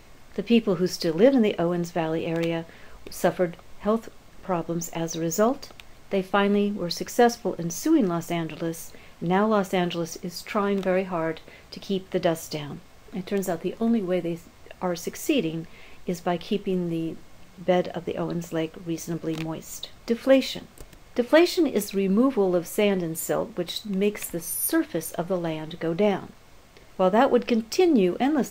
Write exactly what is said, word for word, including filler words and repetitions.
The people who still live in the Owens Valley area suffered health problems as a result. They finally were successful in suing Los Angeles. Now Los Angeles is trying very hard to keep the dust down. It turns out the only way they are succeeding is by keeping the bed of the Owens Lake reasonably moist. Deflation. Deflation is removal of sand and silt, which makes the surface of the land go down. While that would continue endlessly